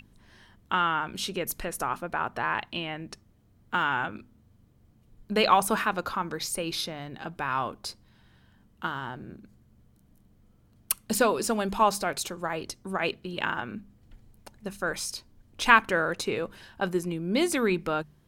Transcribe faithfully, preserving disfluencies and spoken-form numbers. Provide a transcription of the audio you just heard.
Um, she gets pissed off about that. And um, they also have a conversation about, um, so, so when Paul starts to write, write the, um, the first chapter or two of this new Misery book,